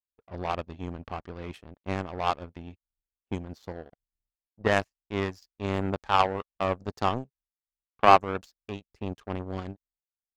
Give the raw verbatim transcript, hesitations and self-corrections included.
a lot of the human population and a lot of the human soul. Death is in the power of the tongue. Proverbs eighteen twenty-one.